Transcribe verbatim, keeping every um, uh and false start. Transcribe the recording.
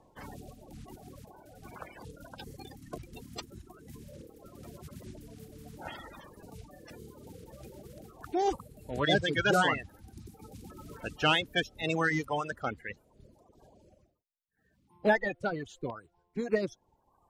Well, what do you think of this one? A giant fish anywhere you go in the country. Yeah, I got to tell you a story. A few days